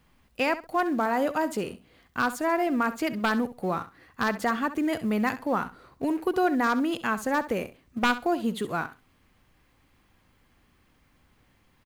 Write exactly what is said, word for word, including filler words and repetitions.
App ᱠᱷᱚᱱ ᱵᱟᱰᱟᱭᱚᱜᱼᱟ ᱡᱮ ᱟᱥᱲᱟ ᱨᱮ ᱢᱟᱪᱮᱫ ᱵᱟᱹᱱᱩᱜ ᱠᱚᱣᱟ ᱟᱨ ᱡᱟᱦᱟᱸ ᱛᱤᱱᱟᱹᱜ ᱢᱮᱱᱟᱜ ᱠᱚᱣᱟ ᱩᱱᱠᱩ ᱫᱚ ᱱᱟᱹᱢᱤ ᱟᱥᱲᱟ ᱛᱮ ᱵᱟᱠᱚ ᱦᱤᱡᱩᱜᱼᱟ ᱾